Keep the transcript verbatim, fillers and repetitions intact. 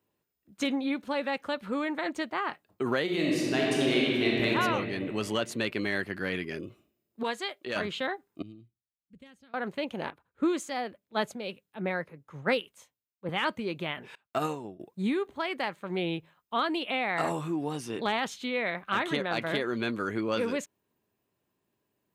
Didn't you play that clip? Who invented that? Reagan's nineteen eighty campaign oh. slogan was "Let's make America great again." Was it? Yeah. Are you sure? Mm-hmm. But that's not what I'm thinking of. Who said "Let's make America great" without the again? Oh. You played that for me on the air. Oh, who was it? Last year. I, I remember. I can't remember. Who was it? It was